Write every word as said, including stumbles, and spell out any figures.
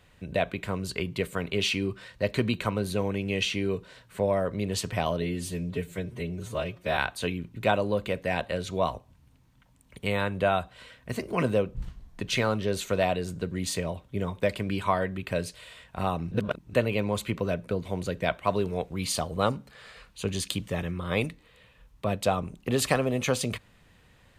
that becomes a different issue that could become a zoning issue for municipalities and different things like that. So you've got to look at that as well. And uh, I think one of the the challenges for that is the resale. You know, that can be hard because um, but then again, most people that build homes like that probably won't resell them. So just keep that in mind. But um, it is kind of an interesting